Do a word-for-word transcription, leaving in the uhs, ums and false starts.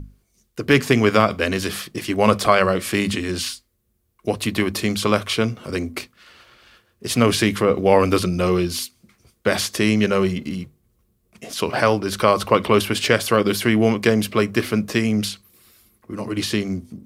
The big thing with that then is if, if you want to tire out Fiji is what do you do with team selection? I think it's no secret Warren doesn't know his best team. You know, he, he, he sort of held his cards quite close to his chest throughout those three warm-up games, played different teams. We've not really seen